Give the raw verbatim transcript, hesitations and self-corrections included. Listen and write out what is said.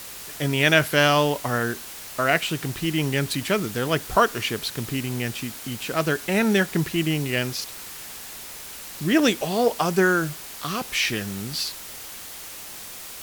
and the N F L are are actually competing against each other. They're like partnerships competing against each other, and they're competing against really all other options